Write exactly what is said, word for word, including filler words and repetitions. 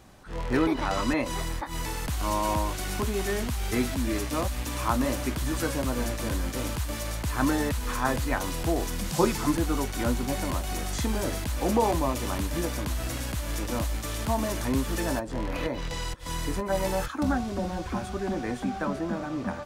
배운 다음에 어, 소리를 내기 위해서 밤에 기숙사 생활을 하셨는데 잠을 자지 않고 거의 밤새도록 연습했던 것 같아요. 침을 어마어마하게 많이 흘렸던 것 같아요. 그래서 처음에 다행히 소리가 나지 않는데 제 생각에는 하루만이면 다 소리를 낼 수 있다고 생각을 합니다.